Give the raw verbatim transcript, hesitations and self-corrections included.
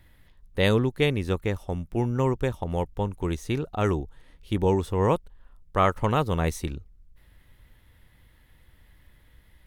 তেওঁলোকে নিজকে সম্পূৰ্ণৰূপে সমৰ্পণ কৰিছিল আৰু শিৱৰ ওচৰত প্ৰাৰ্থনা জনাইছিল।